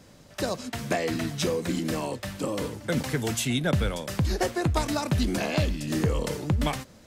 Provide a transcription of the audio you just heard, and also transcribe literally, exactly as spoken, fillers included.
Bel giovinotto. Eh, ma che vocina però. È per parlarti meglio. Ma